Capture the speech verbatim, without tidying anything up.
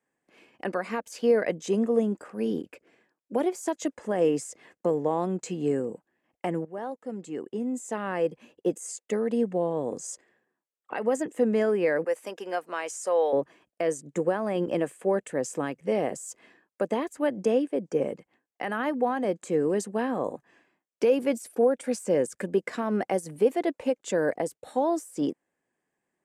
And perhaps hear a jingling creek. What if such a place belonged to you and welcomed you inside its sturdy walls? I wasn't familiar with thinking of my soul as dwelling in a fortress like this, but that's what David did, and I wanted to as well. David's fortresses could become as vivid a picture as Paul's seat